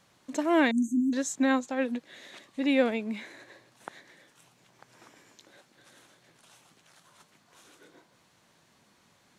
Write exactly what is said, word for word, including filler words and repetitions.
times. I just now started videoing.